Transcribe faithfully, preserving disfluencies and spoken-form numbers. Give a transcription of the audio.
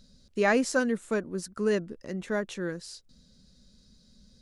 The ice underfoot was glib and treacherous.